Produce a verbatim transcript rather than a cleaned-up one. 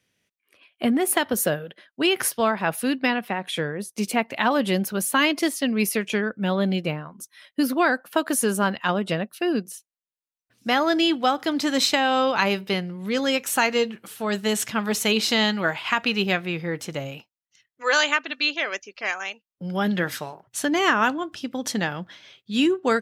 In this episode, we explore how food manufacturers detect allergens with scientist and researcher Melanie Downs, whose work focuses on allergenic foods. Melanie, welcome to the show. I have been really excited for this conversation. We're happy to have you here today. Really happy to be here with you, Caroline. Wonderful. So now I want people to know you work